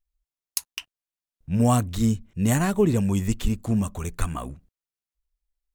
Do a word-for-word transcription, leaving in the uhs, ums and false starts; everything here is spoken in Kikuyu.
Mwangi nĩ aragũrire mũithikiri kuma kũrĩ Kamau.